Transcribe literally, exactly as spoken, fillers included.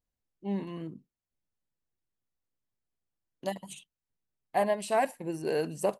امم. انا مش انا مش عارفه بز- بالظبط